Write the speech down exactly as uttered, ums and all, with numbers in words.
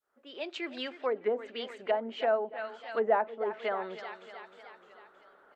The interview for this week's gun show was actually filmed